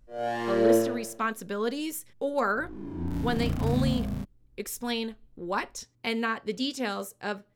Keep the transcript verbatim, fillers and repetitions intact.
a list of responsibilities, or when they only explain what and not the details of